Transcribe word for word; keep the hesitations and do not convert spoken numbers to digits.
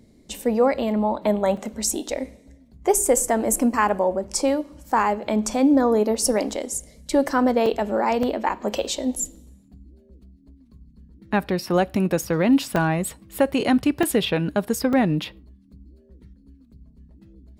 for your animal and length of procedure. This system is compatible with two, five, and ten milliliter syringes to accommodate a variety of applications. After selecting the syringe size, set the empty position of the syringe.